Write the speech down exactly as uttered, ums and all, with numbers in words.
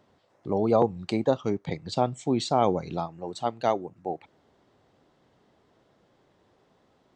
老友唔記得去屏山灰沙圍南路參加緩步跑